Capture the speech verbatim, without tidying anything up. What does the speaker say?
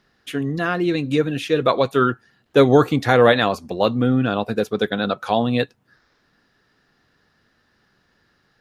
You're not even giving a shit about what their the working title right now is. Blood Moon. I don't think that's what they're going to end up calling it.